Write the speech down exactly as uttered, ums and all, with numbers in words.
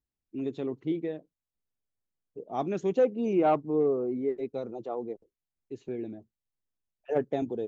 उनके चलो ठीक है। तो आपने सोचा कि आप ये करना चाहोगे इस फील्ड में एज टेम्पोररी?